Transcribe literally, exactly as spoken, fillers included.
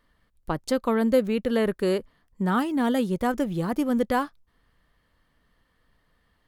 பச்ச குழந்த வீட்டுல இருக்கு, நாய்னால ஏதாவது வியாதி வந்துட்டா?